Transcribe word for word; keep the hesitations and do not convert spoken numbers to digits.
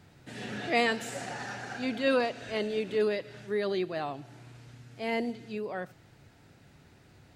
Rance, you do it, and you do it really well. And you are